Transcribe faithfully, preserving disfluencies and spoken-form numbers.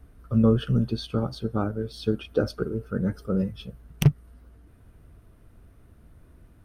Emotionally distraught survivors search desperately for an explanation.